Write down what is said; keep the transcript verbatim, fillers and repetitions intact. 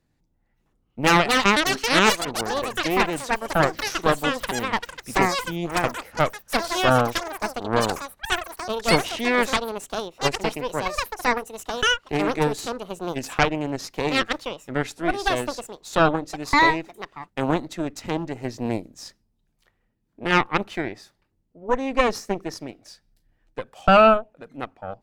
Now it happened afterward that David's heart troubled him because he had cut Saul's robe. So here's what's taking place. Saul went to this cave and went to attend to his needs. He's hiding in this cave. Now, I'm curious. In verse three it says, Saul went to this cave and went to attend to his needs. Now, I'm curious. What do you guys think this means? That Paul, that, not Paul,